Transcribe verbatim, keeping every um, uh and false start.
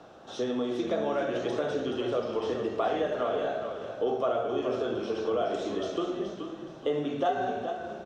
Se modifican horarios que están sendo utilizados por xente para ir a traballar ou para acudir aos centros escolares e de estudios, en vital